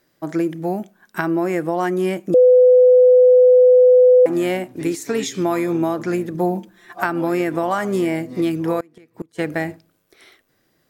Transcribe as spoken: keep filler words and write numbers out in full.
modlitbu a moje volanie. Vyslíš moju modlitbu a moje volanie, nech dôjde ku Tebe.